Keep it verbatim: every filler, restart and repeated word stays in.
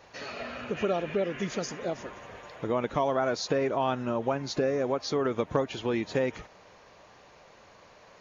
to put out a better defensive effort. We're going to Colorado State on uh, Wednesday. Uh, what sort of approaches will you take